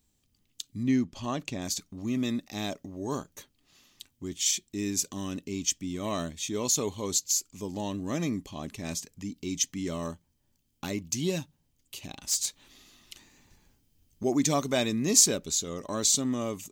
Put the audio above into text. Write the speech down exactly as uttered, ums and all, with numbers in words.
new podcast, Women at Work, which is on H B R. She also hosts the long-running podcast, the H B R Idea Cast. What we talk about in this episode are some of